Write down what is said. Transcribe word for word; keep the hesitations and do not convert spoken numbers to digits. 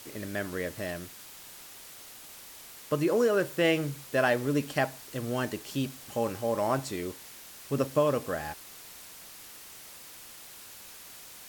in memory of him. But the only other thing that I really kept and wanted to keep hold and hold on to was a photograph.